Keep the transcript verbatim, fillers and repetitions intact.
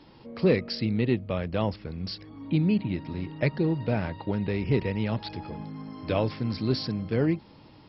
Clicks emitted by dolphins immediately echo back when they hit any obstacle. Dolphins listen very